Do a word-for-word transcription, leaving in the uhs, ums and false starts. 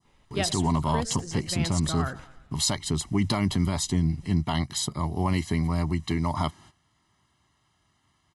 It's yes, still one of our top picks in terms of, of sectors. We don't invest in, in banks or, or anything where we do not have